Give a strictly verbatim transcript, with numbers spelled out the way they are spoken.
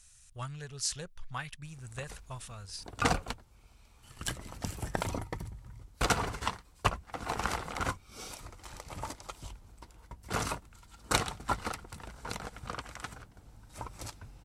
One little slip might be the death of us.